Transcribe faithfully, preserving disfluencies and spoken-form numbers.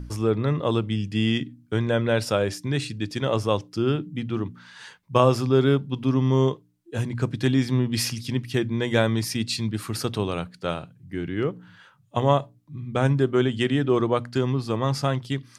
bazılarının alabildiği önlemler sayesinde şiddetini azalttığı bir durum. Bazıları bu durumu hani kapitalizmin bir silkinip kendine gelmesi için bir fırsat olarak da görüyor. Ama ben de böyle geriye doğru baktığımız zaman sanki